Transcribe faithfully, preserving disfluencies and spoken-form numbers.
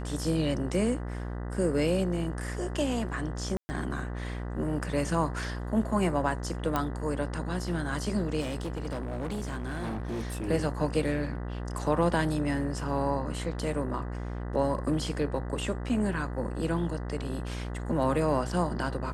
디즈니랜드 그 외에는 크게 많지는 않아. 음, 그래서 홍콩에 뭐 맛집도 많고 이렇다고 하지만 아직은 우리 애기들이 너무 어리잖아. 아, 그렇지. 그래서 거기를 걸어 다니면서 실제로 막 뭐 음식을 먹고 쇼핑을 하고 이런 것들이 조금 어려워서 나도 막